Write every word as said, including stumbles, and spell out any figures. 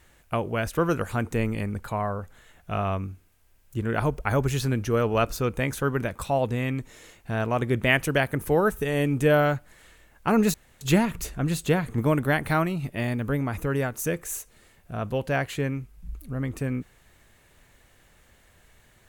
out west, wherever they're hunting in the car. Um, you know, I hope I hope it's just an enjoyable episode. Thanks for everybody that called in. Uh, a lot of good banter back and forth, and uh, I'm just jacked. I'm just jacked. I'm going to Grant County, and I'm bringing my thirty aught six uh, bolt action Remington.